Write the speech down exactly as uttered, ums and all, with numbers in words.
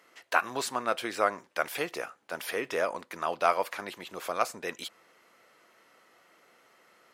dann muss man natürlich sagen, dann fällt der, dann fällt der und genau darauf kann ich mich nur verlassen, denn ich